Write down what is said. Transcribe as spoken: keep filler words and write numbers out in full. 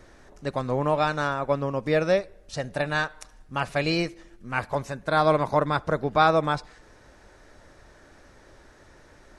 de cuando uno gana o cuando uno pierde, se entrena más feliz, más concentrado, a lo mejor más preocupado, más...